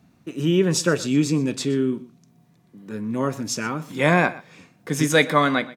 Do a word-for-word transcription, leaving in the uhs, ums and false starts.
he even starts using the two, the north and south. Yeah. Because he's like going like,